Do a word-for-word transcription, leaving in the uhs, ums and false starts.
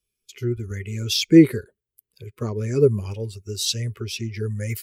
through the radio speaker. There's probably other models of this same procedure may